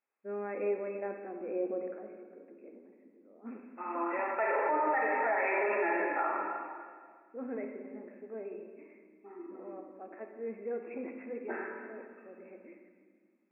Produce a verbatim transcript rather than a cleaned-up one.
自分は英語になったんで英語で返してくるときありましたけど。ああ、やっぱり怒ったりしたら英語になるんだ。そうですね、なんかすごい、うん、もう爆発状態になったときは英語で。